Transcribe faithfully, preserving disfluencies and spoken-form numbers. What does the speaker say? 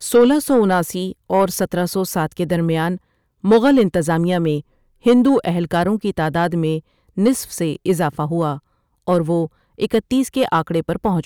سولہ سو اناسی اور سترہ سو سات کے درمیان مغل انتظامیہ میں ہندو اہلکاروں کی تعداد میں نصف سے اضافہ ہوا اور وہ اکتیس کے آنکڑے پر پہنچ